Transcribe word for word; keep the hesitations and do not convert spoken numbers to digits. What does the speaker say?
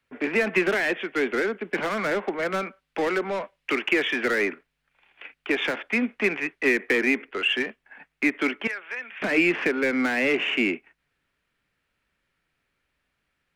επειδή αντιδρά έτσι το Ισραήλ, ότι πιθανόν να έχουμε έναν πόλεμο Τουρκίας-Ισραήλ. Και σε αυτήν την ε, περίπτωση η Τουρκία δεν θα ήθελε να έχει